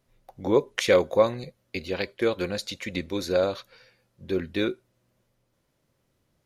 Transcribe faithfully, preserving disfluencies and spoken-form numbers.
Guo Xiaoguang est directeur de l'Institut des beaux-arts de l' de